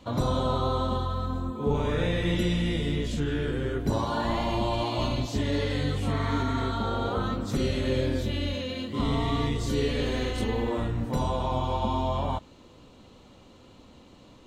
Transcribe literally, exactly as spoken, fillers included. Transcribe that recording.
为是方先虚空间，一切尊法。